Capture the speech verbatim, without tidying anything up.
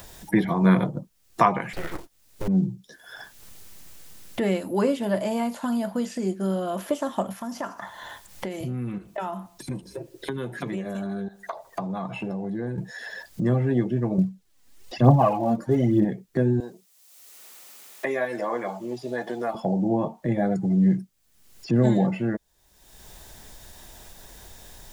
非常的发展。嗯，对，我也觉得 A I 创业会是一个非常好的方向。对，嗯，要真真的特别强大，是的，我觉得你要是有这种想法的话，可以跟 A I 聊一聊，因为现在真的好多 A I 的工具。其实我是